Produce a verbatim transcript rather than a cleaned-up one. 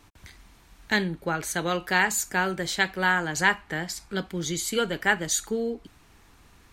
En qualsevol cas cal deixar clar a les actes la posició de cadascú